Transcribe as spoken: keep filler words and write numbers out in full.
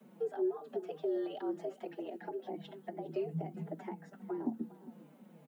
are not particularly artistically accomplished, but they do fit the text well.